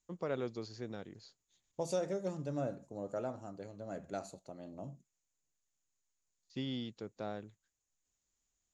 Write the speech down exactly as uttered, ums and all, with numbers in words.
para los dos escenarios. O sea, creo que es un tema de, como lo que hablamos antes, es un tema de plazos también, ¿no? Sí, total.